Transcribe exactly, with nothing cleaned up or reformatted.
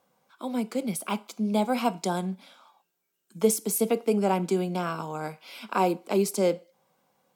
oh my goodness, I could never have done this specific thing that I'm doing now. Or I, I used to